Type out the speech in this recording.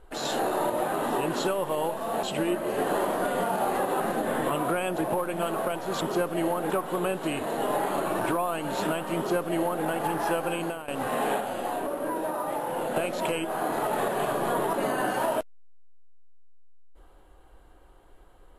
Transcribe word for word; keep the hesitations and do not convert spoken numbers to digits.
In Soho Street, on Grand, reporting on the Franciscan seventy-one, Joe Clementi, drawings nineteen seventy-one and nineteen seventy-nine. Thanks, Kate.